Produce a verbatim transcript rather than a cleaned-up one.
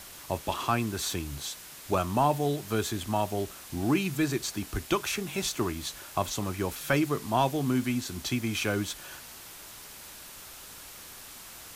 of Behind the Scenes, where Marvel versus. Marvel revisits the production histories of some of your favorite Marvel movies and T V shows.